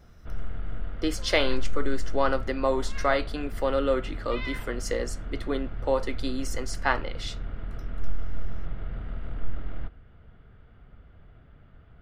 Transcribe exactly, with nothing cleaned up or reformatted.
This change produced one of the most striking phonological differences between Portuguese and Spanish.